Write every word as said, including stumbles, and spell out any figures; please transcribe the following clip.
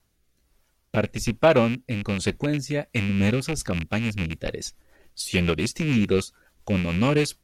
Participaron en consecuencia en numerosas campañas militares, siendo distinguidos con honores